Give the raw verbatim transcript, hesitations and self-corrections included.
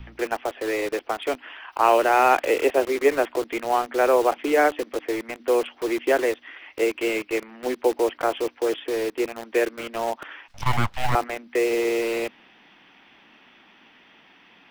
en plena fase de, de expansión. Ahora eh, esas viviendas continúan, claro, vacías en procedimientos judiciales eh, que, que en muy pocos casos pues eh, tienen un término relativamente